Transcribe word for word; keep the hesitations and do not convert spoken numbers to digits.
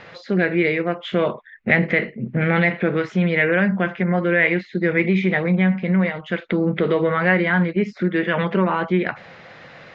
posso capire, io faccio, ovviamente non è proprio simile, però in qualche modo lo è, io studio medicina, quindi anche noi a un certo punto, dopo magari anni di studio, ci siamo trovati a